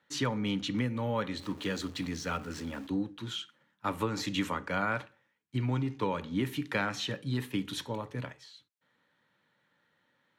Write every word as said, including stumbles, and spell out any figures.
inicialmente menores do que as utilizadas em adultos, avance devagar e monitore eficácia e efeitos colaterais.